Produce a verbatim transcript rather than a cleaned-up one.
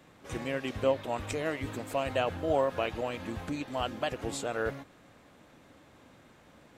Community built on care. You can find out more by going to Piedmont Medical Center